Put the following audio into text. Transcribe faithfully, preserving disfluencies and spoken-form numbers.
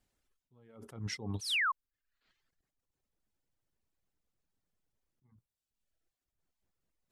Buna yeltenmiş olması.